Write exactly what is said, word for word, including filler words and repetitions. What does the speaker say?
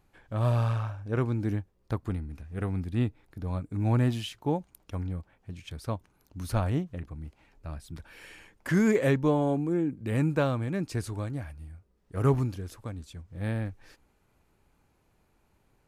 아, 여러분들 덕분입니다. 여러분들이 그동안 응원해 주시고 격려해 주셔서 무사히 앨범이 나왔습니다. 그 앨범을 낸 다음에는 제 소관이 아니에요. 여러분들의 소관이죠. 예.